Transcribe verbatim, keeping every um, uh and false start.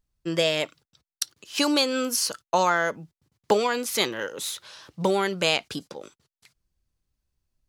that humans are born sinners, born bad people.